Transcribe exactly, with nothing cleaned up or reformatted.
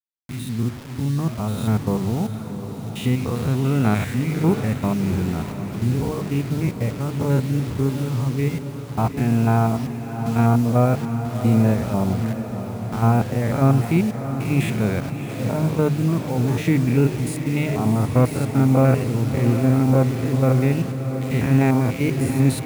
গুরুত্বপূর্ণ আলোচনা করব সেই কথাগুলো নার্সিং ও অ্যাকাউন্টিং। এখানে অ্যাকাউন্ট করার জন্য প্রয়োজন হবে আপনার নাম, নাম্বার, ইমেল অ্যাকাউন্ট আর অ্যাকাউন্টটি তিরিশ টাকা। তার জন্য অবশ্যই ভিডিও স্ক্রিনে আমার হোয়াটসঅ্যাপ নাম্বার এবং টেলিগ্রাম নাম্বার দিতে পারবেন। এখানে আমাকে এস এম এস